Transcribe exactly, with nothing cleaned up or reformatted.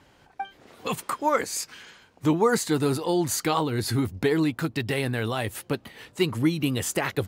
Of course! The worst are those old scholars who have barely cooked a day in their life, but think reading a stack of